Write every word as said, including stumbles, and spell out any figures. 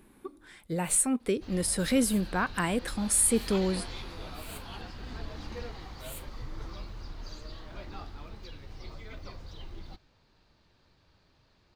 La santé ne se résume pas à être en cétose.